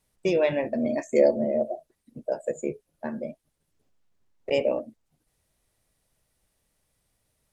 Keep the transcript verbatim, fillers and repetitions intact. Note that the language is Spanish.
Sí, bueno, él también ha sido medio raro. Entonces sí, también. Pero